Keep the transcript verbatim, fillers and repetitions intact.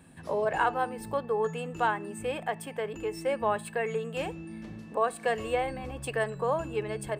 और अब हम इसको दो तीन पानी से अच्छी तरीके से वॉश कर लेंगे। वॉश कर लिया है मैंने चिकन को, ये मैंने